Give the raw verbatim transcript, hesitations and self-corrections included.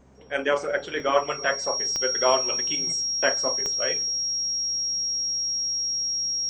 And there's actually a government tax office with the government, the king's tax office, right?